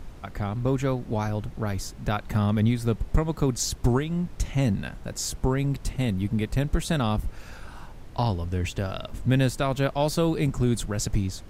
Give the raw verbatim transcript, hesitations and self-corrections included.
dot com, mojo wild rice dot com, and use the promo code spring ten. That's spring ten. You can get ten percent off all of their stuff. Mint Nostalgia also includes recipes